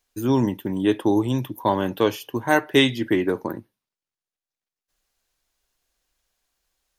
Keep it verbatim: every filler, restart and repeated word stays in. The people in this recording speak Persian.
زور میتونی یه توهین تو کامنتاش تو هر پیجی پیدا کنی.